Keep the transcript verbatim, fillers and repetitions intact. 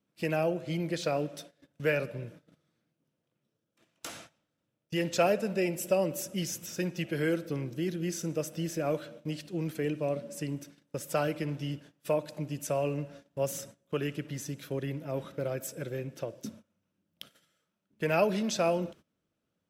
genau hingeschaut werden. Die entscheidende Instanz ist, sind die Behörden. Wir wissen, dass diese auch nicht unfehlbar sind. Das zeigen die Fakten, die Zahlen, was Kollege Bisig vorhin auch bereits erwähnt hat. Genau hinschauen